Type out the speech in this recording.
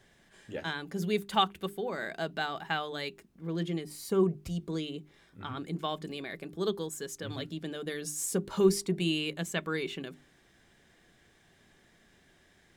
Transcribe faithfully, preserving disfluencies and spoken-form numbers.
Yeah. Because um, we've talked before about how, like, religion is so deeply mm-hmm. um, involved in the American political system, mm-hmm. like, even though there's supposed to be a separation of